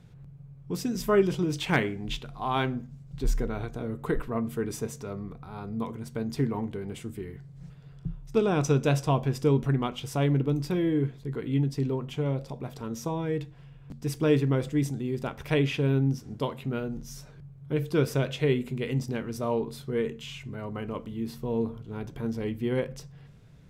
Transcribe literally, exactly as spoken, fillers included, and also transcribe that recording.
Well, since very little has changed, I'm just going to do a quick run through the system and not going to spend too long doing this review. So the layout of the desktop is still pretty much the same in Ubuntu. So you've got Unity launcher, top left hand side, displays your most recently used applications and documents. And if you do a search here, you can get internet results, which may or may not be useful. I don't know, it depends how you view it.